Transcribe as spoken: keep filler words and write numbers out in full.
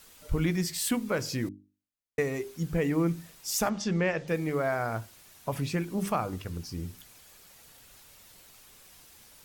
politisk subversiv øh, i perioden, samtidig med, at den jo er officielt ufarlig, kan man sige.